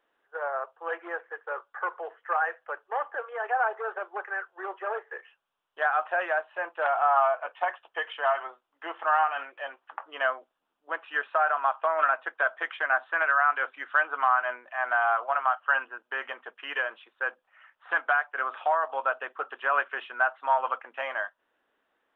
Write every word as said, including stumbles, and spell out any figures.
uh, Pelagius. It's a purple stripe, but most of them, yeah, I got ideas of looking at real jellyfish. Yeah, I'll tell you, I sent a, uh, a text picture. I was goofing around and, and, you know, went to your site on my phone, and I took that picture, and I sent it around to a few friends of mine, and, and uh, one of my friends is big into PETA, and she said, sent back that it was horrible that they put the jellyfish in that small of a container.